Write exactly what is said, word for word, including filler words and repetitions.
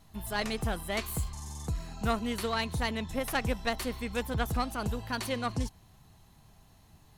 zwei Meter sechs. Noch nie so einen kleinen Pisser gebettet. Wie willst du das kontern? Du kannst hier noch nicht...